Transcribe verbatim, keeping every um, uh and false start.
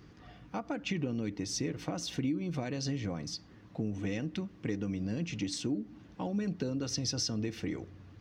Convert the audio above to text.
A partir do anoitecer, faz frio em várias regiões, com o vento predominante de sul, aumentando a sensação de frio.